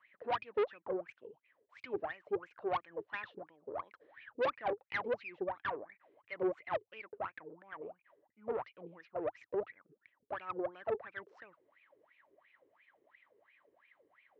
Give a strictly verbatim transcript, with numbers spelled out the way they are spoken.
快递部就跟我说，still right who is called in the fast food world. Work out averages one hour, that was at eight o'clock in the morning, not in his voice spoken, but I will let go quite so.